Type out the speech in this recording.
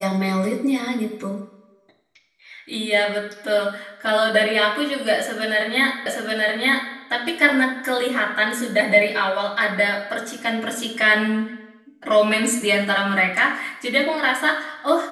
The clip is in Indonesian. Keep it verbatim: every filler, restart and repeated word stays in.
yang melitnya gitu. Iya betul. Kalau dari aku juga sebenarnya sebenarnya tapi karena kelihatan sudah dari awal ada percikan-percikan romance di antara mereka, jadi aku ngerasa, oh